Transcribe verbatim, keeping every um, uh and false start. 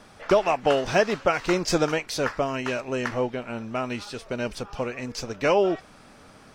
Got that ball headed back into the mixer by uh, Liam Hogan, and Manny's just been able to put it into the goal.